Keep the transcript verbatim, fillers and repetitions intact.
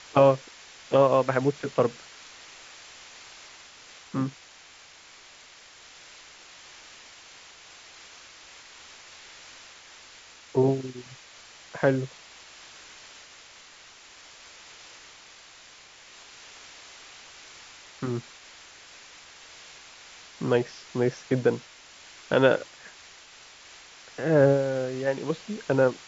اه اه اه بحب في الطرب. مم. اوه، حلو. مم. نايس نايس جدا. انا آه يعني بصي انا